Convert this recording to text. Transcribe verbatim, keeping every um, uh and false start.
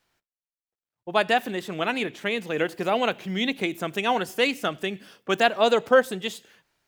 Well, by definition, when I need a translator, it's because I want to communicate something, I want to say something, but that other person just